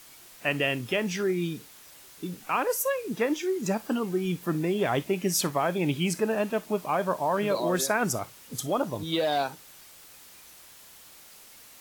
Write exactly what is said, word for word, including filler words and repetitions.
And then Gendry, honestly, Gendry definitely, for me, I think is surviving, and he's going to end up with either Arya or Arya. Sansa. It's one of them. Yeah.